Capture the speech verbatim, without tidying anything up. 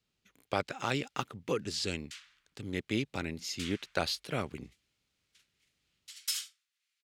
پتہٕ آیہِ اکھ بٔڑ زٔنۍ تہٕ مےٚ پییہِ پنٕنۍ سیٹ تَس ترٛاوٕنۍ۔